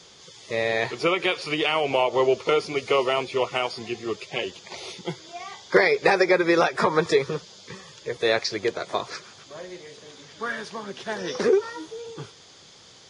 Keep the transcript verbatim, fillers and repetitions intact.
Yeah. Until it gets to the hour mark where we'll personally go around to your house and give you a cake. Great, now they're going to be like commenting if they actually get that far. Where's my cake?